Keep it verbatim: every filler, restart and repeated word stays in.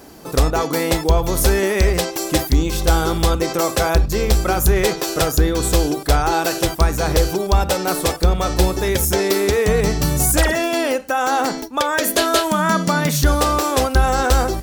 Encontrando alguém igual você, que finge tá amando em troca de prazer. Prazer, eu sou o cara que faz a revoada na sua cama acontecer. Senta, mas não apaixona.